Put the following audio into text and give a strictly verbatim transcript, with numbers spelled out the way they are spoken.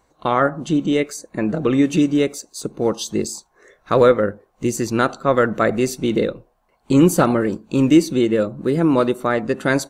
R G D X and W G D X supports this. However, this is not covered by this video. In summary, in this video, we have modified the transport